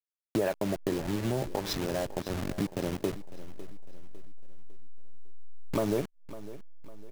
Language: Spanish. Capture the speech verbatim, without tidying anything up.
si era como que lo mismo o si era como diferente. ¿Mandé? ¿Mandé? ¿Mandé?